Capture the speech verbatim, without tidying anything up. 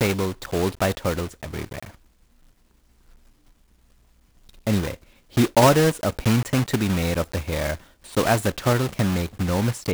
fable told by turtles everywhere. Anyway, he orders a painting to be made of the hare so as the turtle can make no mistake